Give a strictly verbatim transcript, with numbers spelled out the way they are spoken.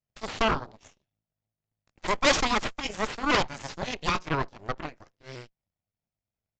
посоромився. За те, що я встиг засвоїти за свої п'ять років, наприклад.